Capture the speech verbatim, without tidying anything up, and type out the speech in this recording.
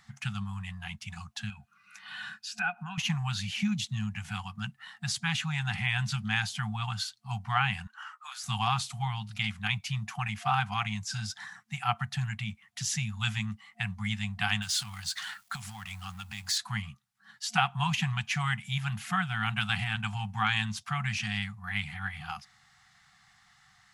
to the moon in nineteen oh two. Stop motion was a huge new development, especially in the hands of Master Willis O'Brien, whose The Lost World gave nineteen twenty-five audiences the opportunity to see living and breathing dinosaurs cavorting on the big screen. Stop motion matured even further under the hand of O'Brien's protege, Ray Harryhausen.